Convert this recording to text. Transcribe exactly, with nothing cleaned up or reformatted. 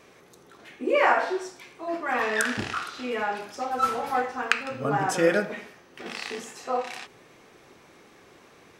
Yeah, she's full grown. She um, still has a little hard time with her bladder. One potato? She's still...